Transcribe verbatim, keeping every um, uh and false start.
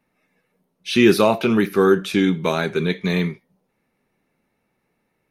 She is often referred to by the nickname